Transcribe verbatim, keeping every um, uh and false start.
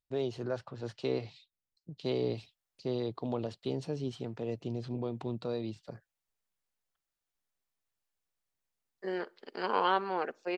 me dices las cosas que, que, que como las piensas y siempre tienes un buen punto de vista. No, no, amor, pues